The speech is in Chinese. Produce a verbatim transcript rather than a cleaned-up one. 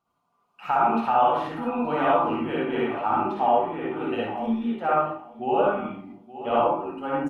唐朝是中国摇滚乐队唐朝乐队的第一张国语摇滚专辑。